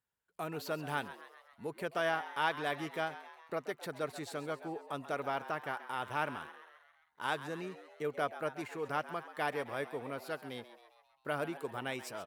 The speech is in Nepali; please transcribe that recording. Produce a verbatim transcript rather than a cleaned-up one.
अनुसन्धान मुख्यतया आगलागीका प्रत्यक्षदर्शीसँगको अन्तर्वार्ताका आधारमा आगजनी एउटा प्रतिशोधात्मक कार्य भएको हुन सक्ने प्रहरीको भनाइ छ।